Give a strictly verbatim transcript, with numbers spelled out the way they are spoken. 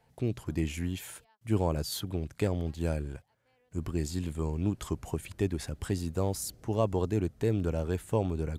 contre des Juifs durant la Seconde Guerre mondiale. Le Brésil veut en outre profiter de sa présidence pour aborder le thème de la réforme de la